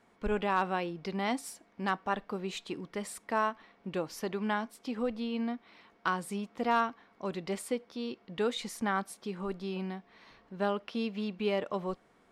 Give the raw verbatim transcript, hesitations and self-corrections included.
Prodávají dnes na parkovišti u Teska do sedmnácti hodin a zítra od deseti do šestnácti hodin. Velký výběr ovoců